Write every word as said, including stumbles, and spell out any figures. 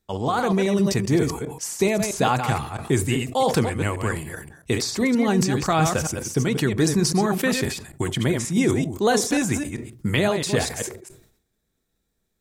A lot of mailing to do. Stamps dot com is the ultimate no-brainer. It streamlines your processes to make your business more efficient, which makes you less busy. Mail check.